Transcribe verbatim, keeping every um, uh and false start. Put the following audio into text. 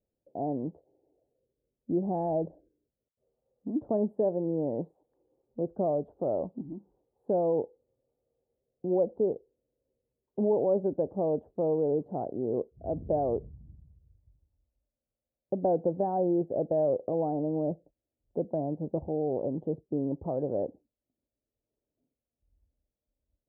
and you had mm-hmm. twenty-seven years with College Pro. Mm-hmm. So what did, what was it that College Pro really taught you about, about the values, about aligning with the brands as a whole and just being a part of it?